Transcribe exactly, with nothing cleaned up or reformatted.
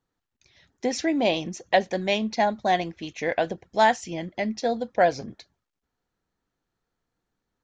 This remains as the main town planning feature of the Poblacion until the present.